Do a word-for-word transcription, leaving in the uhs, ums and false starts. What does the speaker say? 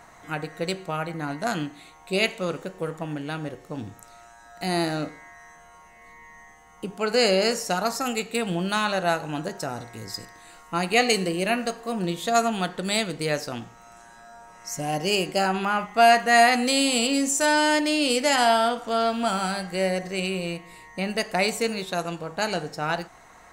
அடிக்கடி பாடினால்தான் கேட்பவருக்கு குழப்பம் இல்லாமல் இருக்கும். இப்பொழுது சரசங்கிக்கு முன்னால ராகம் வந்து சாருகேசி. ஆகையால் இந்த இரண்டுக்கும் நிஷாதம் மட்டுமே வித்தியாசம். சரி கம பத நீ சனிதாபமகரே என்ற கைசேர் நிஷாதம் போட்டால் அது சாரு